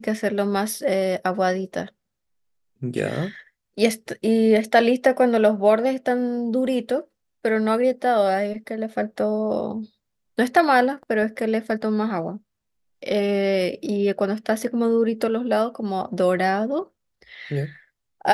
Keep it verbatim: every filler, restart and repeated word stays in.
que hacerlo más eh, aguadita. Ya. Y, est- y está lista cuando los bordes están duritos, pero no agrietados. Ahí es que le faltó, no está mala, pero es que le faltó más agua. Eh, y cuando está así como durito los lados, como dorado, Ya.